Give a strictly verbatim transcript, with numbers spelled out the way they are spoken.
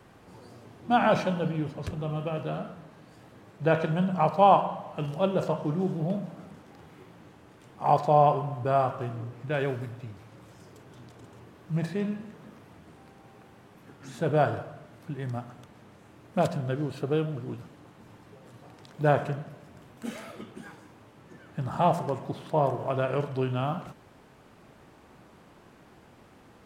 ما عاش النبي صلى الله عليه وسلم بعدها، لكن من عطاء المؤلف قلوبهم عطاء باق إلى يوم الدين، مثل السبايا في الإماء، مات النبي والسبايا موجودة، لكن إن حافظ الكفار على عرضنا